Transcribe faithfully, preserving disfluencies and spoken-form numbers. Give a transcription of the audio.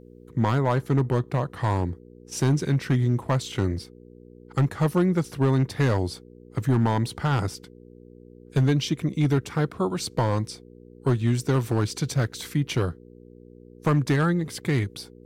my life in a book dot com sends intriguing questions, uncovering the thrilling tales of your mom's past, and then she can either type her response or use their voice-to-text feature. From daring escapes